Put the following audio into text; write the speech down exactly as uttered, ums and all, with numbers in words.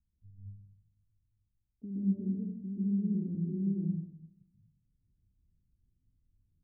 Ты найдешь мне его.